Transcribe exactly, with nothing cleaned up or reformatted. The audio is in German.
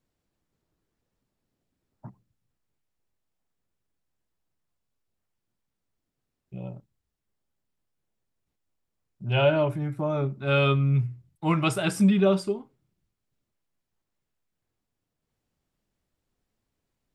Ja. Ja, ja, auf jeden Fall. Ähm, und was essen die da so?